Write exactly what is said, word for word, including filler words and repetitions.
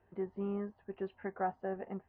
disease which is progressive and